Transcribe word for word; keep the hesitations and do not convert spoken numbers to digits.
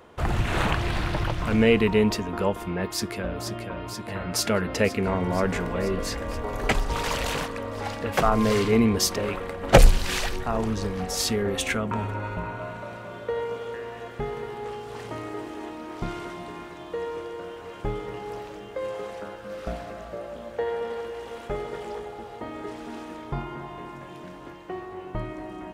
I made it into the Gulf of Mexico and started taking on larger waves. If I made any mistake, I was in serious trouble.